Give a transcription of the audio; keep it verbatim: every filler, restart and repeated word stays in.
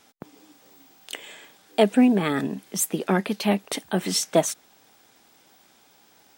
Every man is the architect of his destiny.